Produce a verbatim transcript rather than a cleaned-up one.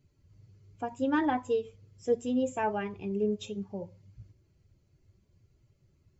Fatimah Lateef Surtini Sarwan and Lim Cheng Hoe